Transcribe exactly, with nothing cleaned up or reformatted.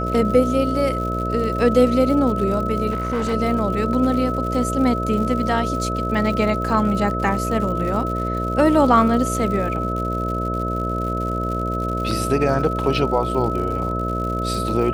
e, belirli e, ödevlerin oluyor, belirli projelerin oluyor. Bunları yapıp teslim ettiğinde bir daha hiç gitmene gerek kalmayacak dersler oluyor. Öyle olanları seviyorum. Bizde genelde proje bazlı oluyor ya. Sizde de öyle